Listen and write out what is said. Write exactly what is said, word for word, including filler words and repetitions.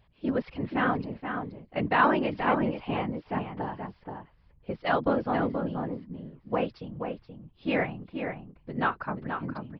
He was confounded, founded, and bowing his head, his hands sat thus, his elbows on his knees, waiting, waiting, hearing, hearing, but not comprehending.